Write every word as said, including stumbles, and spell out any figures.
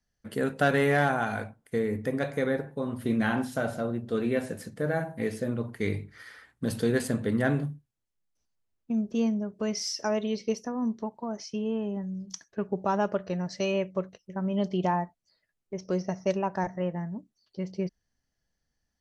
Cualquier tarea que tenga que ver con finanzas, auditorías, etcétera, es en lo que me estoy desempeñando. Entiendo, pues a ver, yo es que estaba un poco así em, preocupada porque no sé por qué camino tirar después de hacer la carrera, ¿no? Yo estoy